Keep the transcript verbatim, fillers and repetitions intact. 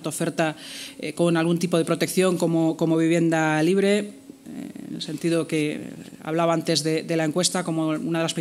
oferta eh, con algún tipo de protección como, como vivienda libre, eh, en el sentido que hablaba antes de, de la encuesta, como una de las